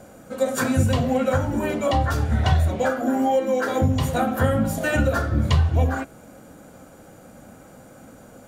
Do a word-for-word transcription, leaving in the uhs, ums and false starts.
Go face the whole down wing up. It's about who roll over, who stand firm still.